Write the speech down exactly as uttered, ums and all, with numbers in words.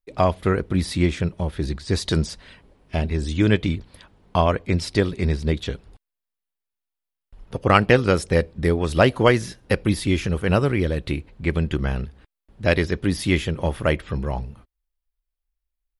after appreciation of his existence and his unity are instilled in his nature. The Quran tells us that there was likewise appreciation of another reality given to man, that is appreciation of right from wrong.